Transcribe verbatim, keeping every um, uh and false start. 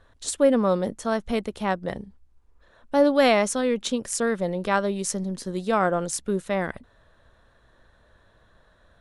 Just wait a moment till I've paid the cabman. By the way, I saw your chink servant and gather you sent him to the yard on a spoof errand.